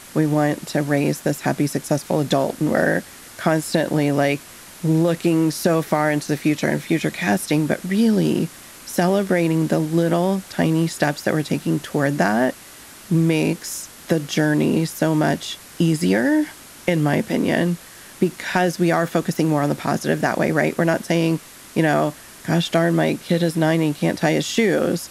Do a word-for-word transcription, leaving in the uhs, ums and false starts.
We want to raise this happy, successful adult, and we're constantly like looking so far into the future and future casting, but really celebrating the little tiny steps that we're taking toward that makes the journey so much easier, in my opinion, because we are focusing more on the positive that way, right? We're not saying, you know, gosh darn, my kid is nine and he can't tie his shoes.